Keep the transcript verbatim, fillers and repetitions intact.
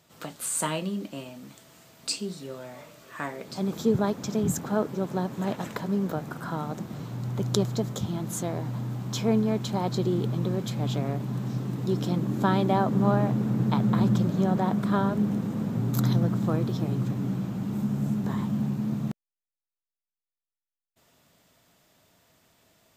but signing in to your heart. And if you like today's quote, you'll love my upcoming book called The Gift of Cancer. Turn your tragedy into a treasure. You can find out more at I can heal dot com. I look forward to hearing from you.